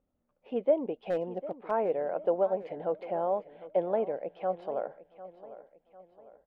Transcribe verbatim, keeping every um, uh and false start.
He then became the proprietor of the Wellington Hotel and later a counselor.